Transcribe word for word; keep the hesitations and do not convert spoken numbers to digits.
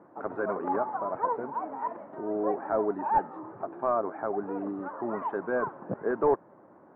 قفزة نوعية صراحة، وحاول يسعد أطفال وحاول يكون شباب دور